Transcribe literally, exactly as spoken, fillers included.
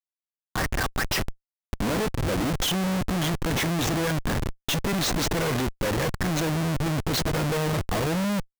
Народ полицию тоже почему зря. четыреста стражей порядка за один день пострадало, а он